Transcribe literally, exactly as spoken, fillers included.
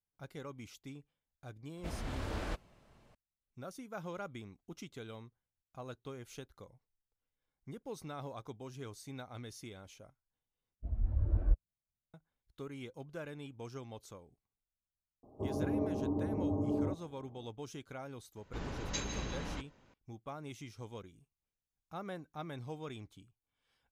aké robíš ty, ak nie je s ním. Nazýva ho rabím, učiteľom, ale to je všetko. Nepozná ho ako Božieho syna a Mesiáša, ktorý je obdarený Božou mocou. Je zrejme, že témou ich rozhovoru bolo Božie kráľovstvo, pretože v tomto verši mu Pán Ježiš hovorí: Amen, amen, hovorím ti.